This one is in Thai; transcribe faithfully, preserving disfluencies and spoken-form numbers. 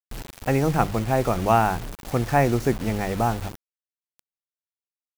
อันนี้ต้องถามคนไข้ก่อนว่าคนไข้รู้สึกยังไงบ้างครับ